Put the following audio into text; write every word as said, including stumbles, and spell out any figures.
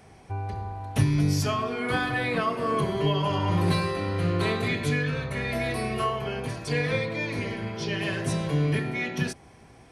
I saw the writing on the wall, and you took a hidden moment to take a hidden chance. And if you just